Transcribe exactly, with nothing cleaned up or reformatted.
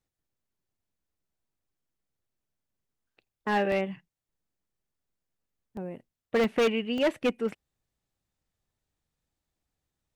A ver, a ver. ¿Preferirías que tus